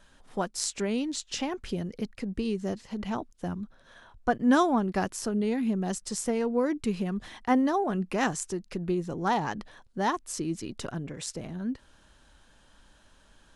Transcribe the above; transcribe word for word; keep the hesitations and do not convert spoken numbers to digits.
what strange champion it could be that had helped them. But no one got so near him as to say a word to him, and no one guessed it could be the lad. That's easy to understand.